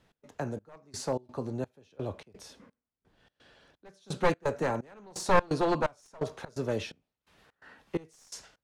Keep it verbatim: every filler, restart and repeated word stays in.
and the godly soul called the Nefesh Elokit. Let's just break that down. The animal soul is all about self-preservation. It's